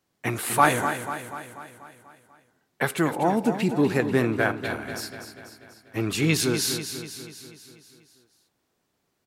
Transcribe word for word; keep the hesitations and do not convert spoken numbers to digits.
and fire. After all the people had been baptized, and Jesus